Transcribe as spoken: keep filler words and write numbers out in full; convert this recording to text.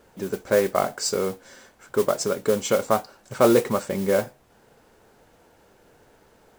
do the playback. So if I go back to that gunshot, if I if I lick my finger,